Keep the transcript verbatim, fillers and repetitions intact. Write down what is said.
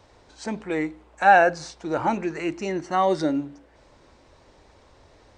simply adds to the one hundred eighteen thousand